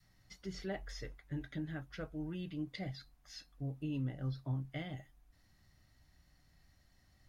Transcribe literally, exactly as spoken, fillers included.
He is dyslexic and can have trouble reading texts or emails on air.